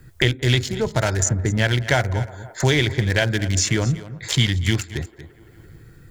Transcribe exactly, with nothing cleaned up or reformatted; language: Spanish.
El elegido para desempeñar el cargo fue el general de división Gil Yuste.